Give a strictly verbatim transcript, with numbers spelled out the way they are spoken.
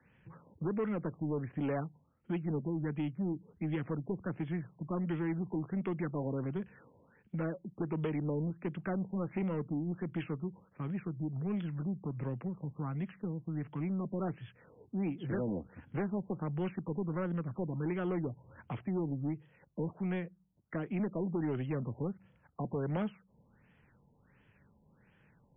δεν μπορεί να ταξιδεύει στη Λέα. Δεν γίνεται, γιατί εκεί οι διαφορετικές καθιστήσεις που κάνουν τη ζωή δύσκολη είναι το ότι απαγορεύεται. Να, και τον περιμένεις και του κάνεις ένα σήμα ότι είσαι πίσω του, θα δεις ότι μόλις βρει τον τρόπο θα σου ανοίξει και θα σου διευκολύνει να περάσεις. Ή δεν, δεν θα σου θαμπώσει ποτέ το βράδυ με τα φώτα. Με λίγα λόγια, αυτοί οι οδηγοί έχουν, είναι καλύτερη οδηγία αν το θες από εμάς